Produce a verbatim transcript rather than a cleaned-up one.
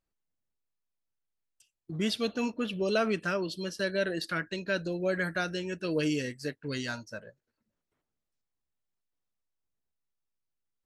बीच में तुम कुछ बोला भी था, उसमें से अगर स्टार्टिंग का दो वर्ड हटा देंगे तो वही है, एग्जैक्ट वही आंसर है।